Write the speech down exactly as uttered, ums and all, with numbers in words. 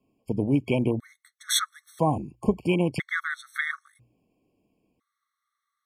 for the weekend or week. Do something fun. Cook dinner together as a family.